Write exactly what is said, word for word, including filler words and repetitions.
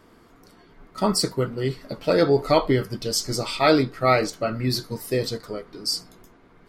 Consequently, a playable copy of the disc is highly prized by musical theatre collectors.